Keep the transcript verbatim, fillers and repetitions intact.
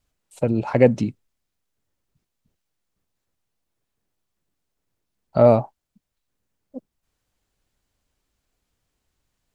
في الحاجات دي. اه.